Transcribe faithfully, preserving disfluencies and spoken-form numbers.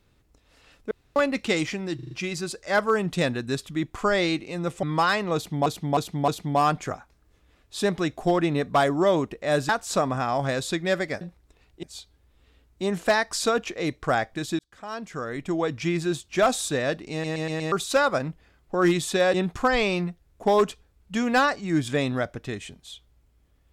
There's no indication that Jesus ever intended this to be prayed in the mindless must, must, must mantra, simply quoting it by rote as that somehow has significance. It's, in fact, such a practice is contrary to what Jesus just said in verse seven, where he said in praying, quote, do not use vain repetitions.